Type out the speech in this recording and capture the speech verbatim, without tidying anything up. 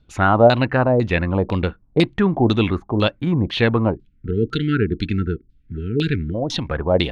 സാധാരണക്കാരായ ജനങ്ങളെക്കൊണ്ട് ഏറ്റവും കൂടുതൽ റിസ്ക്കുള്ള ഈ നിക്ഷേപങ്ങൾ ബ്രോക്കർമാർ എടുപ്പിക്കുന്നത് വളരെ മോശം പരിപാടിയാ.